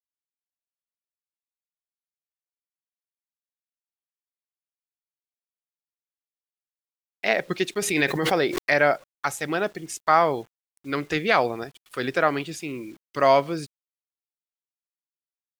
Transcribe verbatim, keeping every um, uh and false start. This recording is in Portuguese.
É, porque, tipo assim, né, como eu falei, era a semana principal, não teve aula, né? Foi literalmente, assim, provas